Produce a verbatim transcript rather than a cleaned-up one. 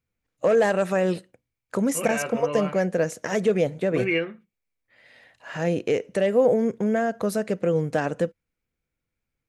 Hola Rafael, ¿cómo estás? Hola, ¿Cómo ¿cómo te va? encuentras? Ah, yo bien, yo Muy bien. bien. Ay, eh, traigo un- una cosa que preguntarte.